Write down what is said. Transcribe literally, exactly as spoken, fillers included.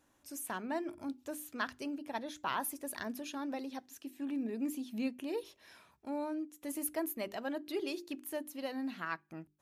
zusammen und das macht irgendwie gerade Spaß, sich das anzuschauen, weil ich habe das Gefühl, die mögen sich wirklich und das ist ganz nett. Aber natürlich gibt es jetzt wieder einen Haken.